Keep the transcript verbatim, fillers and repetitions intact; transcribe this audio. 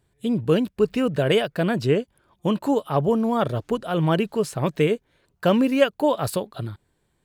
ᱤᱧ ᱵᱟᱹᱧ ᱯᱟᱹᱛᱭᱟᱹᱣ ᱫᱟᱲᱮᱭᱟᱜ ᱠᱟᱱᱟ ᱡᱮ ᱩᱱᱠᱩ ᱟᱵᱚ ᱱᱚᱶᱟ ᱨᱟᱹᱯᱩᱫ ᱟᱞᱢᱟᱨᱤ ᱠᱚ ᱥᱟᱶᱛᱮ ᱠᱟᱹᱢᱤ ᱨᱮᱭᱟᱜ ᱠᱚ ᱟᱥᱚᱜ ᱠᱟᱱᱟ ᱾